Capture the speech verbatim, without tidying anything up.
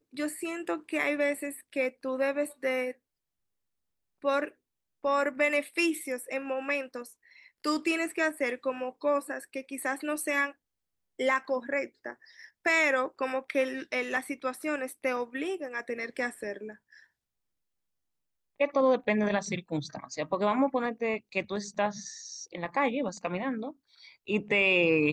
yo siento que hay veces que tú debes de, por, por beneficios en momentos, tú tienes que hacer como cosas que quizás no sean la correcta, pero como que el- el- las situaciones te obligan a tener que hacerla. Que todo depende de las circunstancias, porque vamos a ponerte que tú estás en la calle, vas caminando y te